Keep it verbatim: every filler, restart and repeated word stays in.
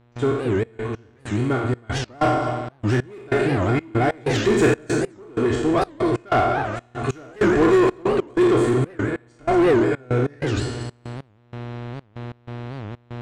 So, je vnímam, že máš štát, že nie je taký malý, ale je štyridsať percent vieš, považujú štát. Akože ten podiel v tejto firme stavuje